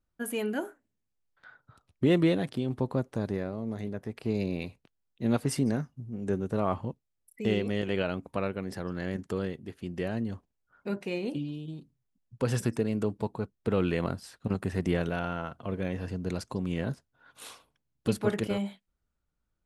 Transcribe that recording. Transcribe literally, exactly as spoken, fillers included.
¿Estás haciendo? Bien, bien, aquí un poco atareado. Imagínate que en la oficina de donde trabajo eh, me Sí, delegaron para organizar un evento de, de fin de año ok. y pues estoy teniendo un poco de problemas con lo que sería la organización de las comidas, ¿Y pues por porque no, qué?